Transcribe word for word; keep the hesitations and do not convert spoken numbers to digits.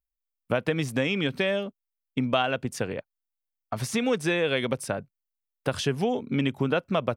ואתם מזדהים יותר עם בעל הפיצריה. אבל שימו את זה רגע בצד. תחשבו מנקודת מבט